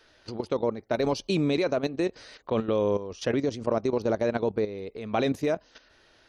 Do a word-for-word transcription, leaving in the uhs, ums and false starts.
Por supuesto, conectaremos inmediatamente con los servicios informativos de la cadena COPE en Valencia